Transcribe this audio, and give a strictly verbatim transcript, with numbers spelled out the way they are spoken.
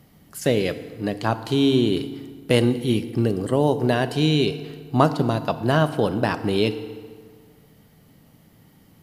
เสพนะครับที่เป็นอีกหนึ่งโรคนะที่มักจะมากับหน้าฝนแบบนี้